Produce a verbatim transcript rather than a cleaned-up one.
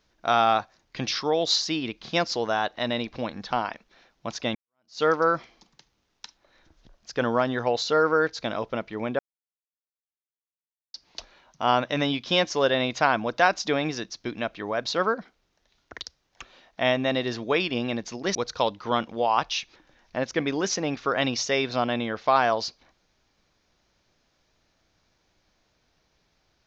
uh, Control C to cancel that at any point in time. Once again, server. It's going to run your whole server. It's going to open up your window. Um, and then you cancel it at any time. What that's doing is it's booting up your web server. And then it is waiting, and it's listening what's called grunt watch. And it's going to be listening for any saves on any of your files.